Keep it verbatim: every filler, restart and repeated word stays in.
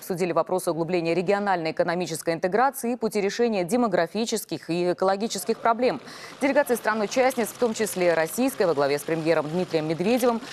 Обсудили вопросы углубления региональной экономической интеграции и пути решения демографических и экологических проблем. Делегации стран-участниц, в том числе российской, во главе с премьером Дмитрием Медведевым,